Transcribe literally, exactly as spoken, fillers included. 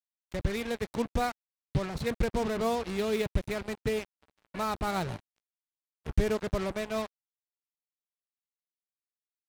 de pedirles disculpas por la siempre pobre voz y hoy especialmente más apagada. Espero que por lo menos